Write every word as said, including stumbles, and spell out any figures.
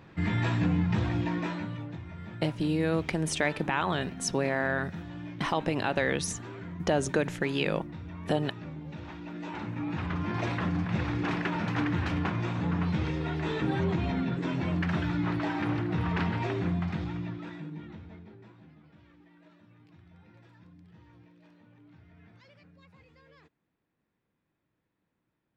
If you can strike a balance where helping others does good for you, then